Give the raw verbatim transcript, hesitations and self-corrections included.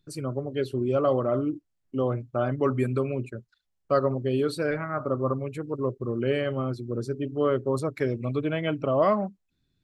sino como que su vida laboral los está envolviendo mucho. O sea, como que ellos se dejan atrapar mucho por los problemas y por ese tipo de cosas que de pronto tienen en el trabajo